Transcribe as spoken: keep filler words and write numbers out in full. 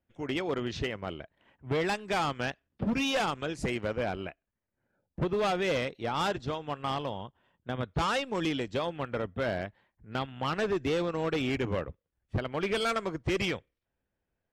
கூடிய ஒரு விஷயம் அல்ல, விளங்காம புரியாமல் செய்வது அல்ல. பொதுவாகவே யார் ஜெபம் பண்ணாலும் நம்ம தாய்மொழியில ஜெபம் பண்றப்ப நம் மனது தேவனோட ஈடுபடும். சில மொழிகள்லாம் நமக்கு தெரியும்,